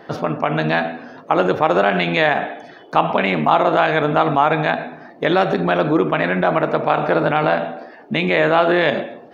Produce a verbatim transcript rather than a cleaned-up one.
Investment பண்ணுங்கள். அல்லது ஃபர்தராக நீங்கள் கம்பெனி மாறுறதாக இருந்தால் மாறுங்க. எல்லாத்துக்கும் மேலே குரு பன்னிரெண்டாம் இடத்தை பார்க்கறதுனால நீங்கள் ஏதாவது